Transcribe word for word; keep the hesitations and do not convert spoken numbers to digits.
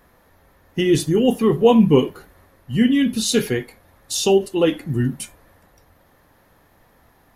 He is the author of one book, "Union Pacific: Salt Lake Route".